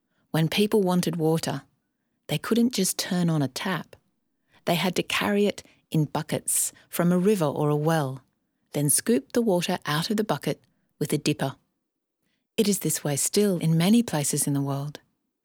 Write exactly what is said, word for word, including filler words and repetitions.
When people wanted water, they couldn't just turn on a tap. They had to carry it in buckets from a river or a well, then scoop the water out of the bucket with a dipper. It is this way still in many places in the world.